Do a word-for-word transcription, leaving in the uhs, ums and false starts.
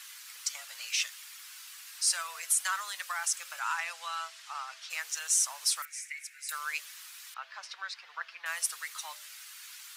contamination. So it's not only Nebraska, but Iowa, uh, Kansas, all the surrounding states, Missouri. Uh, customers can recognize the recalled